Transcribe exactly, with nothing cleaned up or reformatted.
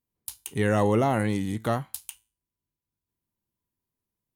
Ìràwọ̀ láàrin ìyíká.